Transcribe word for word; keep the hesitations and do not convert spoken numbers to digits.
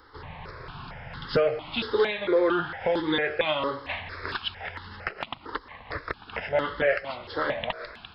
So, just the way the motor holding that down, mount that on track.